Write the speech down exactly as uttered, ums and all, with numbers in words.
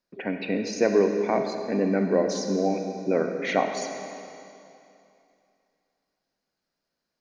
contains several pubs and a number of smaller shops.